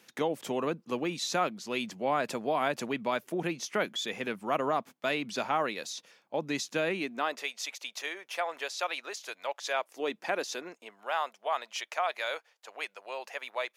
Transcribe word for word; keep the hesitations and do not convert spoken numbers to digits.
golf tournament, Louise Suggs leads wire to wire to win by fourteen strokes ahead of runner-up Babe Zaharias. On this day in nineteen sixty-two, challenger Sonny Liston knocks out Floyd Patterson in round one in Chicago to win the World Heavyweight